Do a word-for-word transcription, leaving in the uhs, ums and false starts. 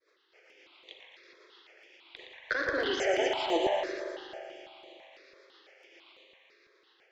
Как нарисовать